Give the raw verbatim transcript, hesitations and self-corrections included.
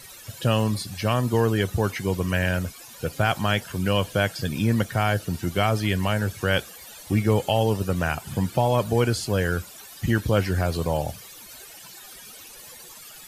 Tones, John Gorley of Portugal the Man, the Fat Mike from NoFX, and Ian Mackay from Fugazi and Minor Threat. We go all over the map. From Fall Out Boy to Slayer, Peer Pleasure has it all.